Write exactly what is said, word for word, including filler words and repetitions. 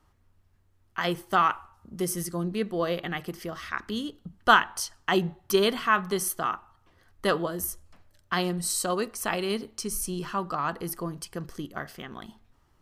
I thought this is going to be a boy and I could feel happy. But I did have this thought that was, I am so excited to see how God is going to complete our family.